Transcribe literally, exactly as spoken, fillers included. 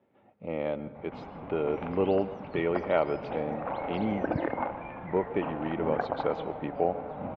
And it's the little daily habits in any book that you read about successful people.